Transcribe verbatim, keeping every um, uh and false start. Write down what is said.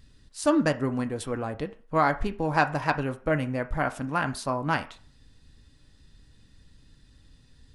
Some bedroom windows were lighted, for our people have the habit of burning their paraffin lamps all night.